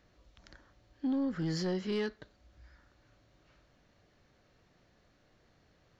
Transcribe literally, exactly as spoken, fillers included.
Новый Завет.